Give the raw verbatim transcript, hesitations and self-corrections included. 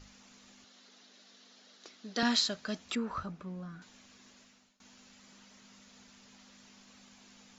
Даша Катюха была.